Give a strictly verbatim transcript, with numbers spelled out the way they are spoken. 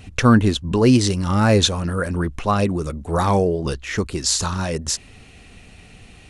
He turned his blazing eyes on her and replied with a growl that shook his sides.